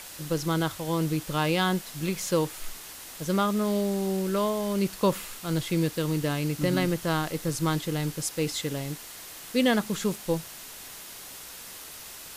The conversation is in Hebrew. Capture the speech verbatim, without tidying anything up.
בזמן האחרון והתראיינת בלי סוף. אז אמרנו, לא נתקוף אנשים יותר מדי, ניתן mm-hmm. להם את, ה, את הזמן שלהם, את הספייס שלהם. והנה אנחנו שוב פה.